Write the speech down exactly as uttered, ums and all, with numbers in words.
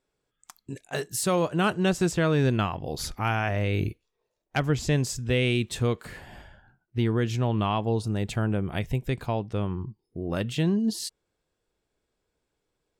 So not necessarily the novels. I, ever since they took the original novels and they turned them, I think they called them legends.